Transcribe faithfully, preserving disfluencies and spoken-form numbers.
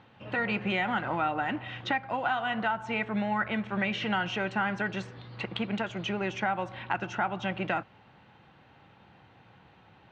thirty p m on O L N. Check O L N dot C A for more information on showtimes, or just keep in touch with Julia's Travels at the travel junkie dot com.